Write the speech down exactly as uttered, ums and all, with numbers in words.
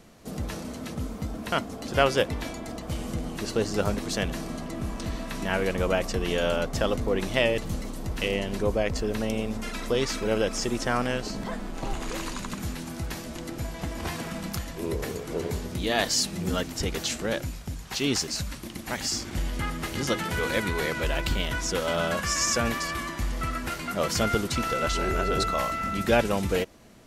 Huh, so that was it. This place is one hundred percent. Now we're gonna go back to the uh, teleporting head and go back to the main place, whatever that city town is. Yes, we like to take a trip. Jesus Christ. I just like to go everywhere, but I can't. So, uh, Sant... Oh, Santa Lucita, that's right, that's what it's called. You got it on, but